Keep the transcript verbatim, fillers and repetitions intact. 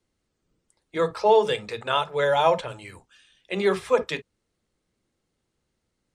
Your clothing did not wear out on you, and your foot did